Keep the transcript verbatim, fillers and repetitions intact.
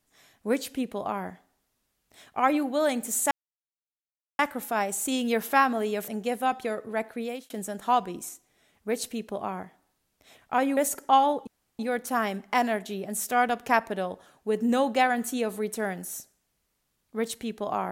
Rich people are. Are you willing to sacrifice seeing your family and give up your recreations and hobbies? Rich people are. Are you risk all your time, energy, and startup capital with no guarantee of returns? Rich people are.